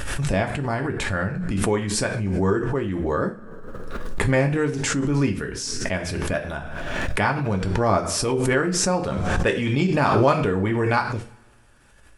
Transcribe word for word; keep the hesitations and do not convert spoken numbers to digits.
After my return, before you sent me word where you were? Commander of the true believers, answered Fetnah, Ganem went abroad so very seldom that you need not wonder we were not the